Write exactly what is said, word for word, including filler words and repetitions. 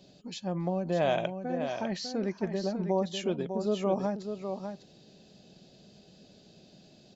باشم مادر. مادر هشت ساله که دلم باز شده، بذار راحت راحت